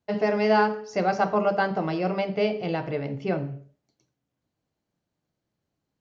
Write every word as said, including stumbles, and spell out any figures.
La enfermedad se basa, por lo tanto, mayormente en la prevención.